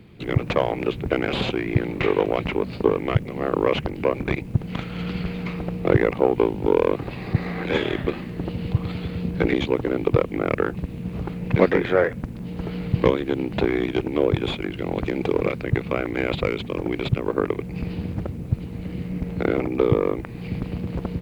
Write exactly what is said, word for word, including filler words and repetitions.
I was going to tell him just N S C and go to lunch with uh, McNamara, Ruskin, Bundy. I got hold of uh, Abe, and he's looking into that matter. What did he say? Well, he didn't. Uh, he didn't know. He just said he was going to look into it. I think if I asked, I just don't. We just never heard of it. And. Uh,